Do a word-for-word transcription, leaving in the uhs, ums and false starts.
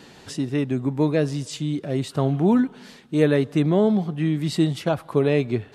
C'était de Bogazici à Istanbul et elle a été membre du Wissenschaft Kolleg